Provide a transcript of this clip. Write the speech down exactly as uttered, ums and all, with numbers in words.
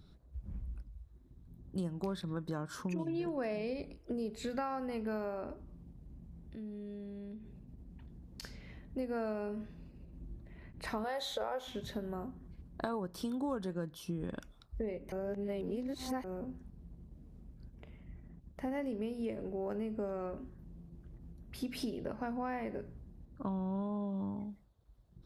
演过什么比较出名的？朱一维，你知道那个，嗯，那个《长安十二时辰》吗？哎，我听过这个剧。对，呃，那一个是他，他在里面演过那个痞痞的、坏坏的。哦。